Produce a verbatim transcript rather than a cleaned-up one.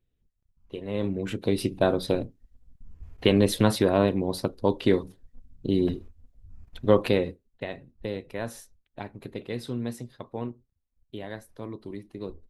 Tiene mucho que visitar, o sea, tienes una ciudad hermosa, Tokio, y yo creo que te, te quedas, aunque te quedes un mes en Japón y hagas todo lo turístico,